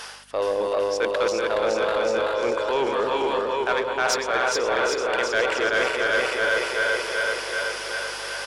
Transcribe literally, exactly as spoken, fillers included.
fellow said cousin when Clover, having pacified Silas, came back to it.